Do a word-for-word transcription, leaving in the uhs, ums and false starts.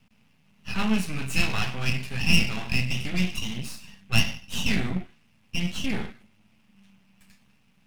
How is Mozilla going to handle ambiguities like Q and Q?